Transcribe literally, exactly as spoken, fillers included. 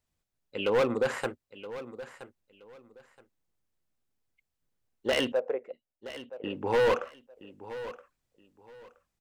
اللي هو المدخن اللي هو المدخن اللي هو المدخن لا البابريكا لا البابريكا البهار البهار البهار